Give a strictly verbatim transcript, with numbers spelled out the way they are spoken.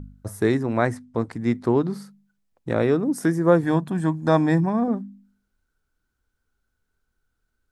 seis, o mais punk de todos. E aí eu não sei se vai vir outro jogo da mesma,